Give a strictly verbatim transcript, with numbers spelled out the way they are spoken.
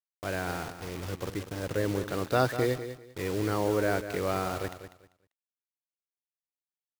para eh, los deportistas de remo y canotaje, eh, una obra que va a